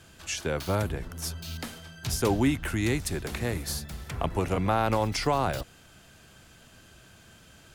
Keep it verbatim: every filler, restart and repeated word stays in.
their verdicts. So we created a case and put a man on trial.